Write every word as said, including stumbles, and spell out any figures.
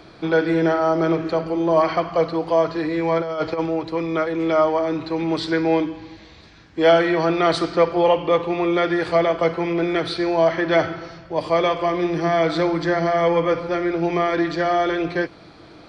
الذين آمنوا اتقوا الله حق تقاته ولا تموتن إلا وأنتم مسلمون. يا أيها الناس اتقوا ربكم الذي خلقكم من نفس واحدة وخلق منها زوجها وبث منهما رجالا كثيرا